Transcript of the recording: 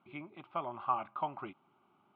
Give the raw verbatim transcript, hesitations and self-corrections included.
It fell on hard concrete.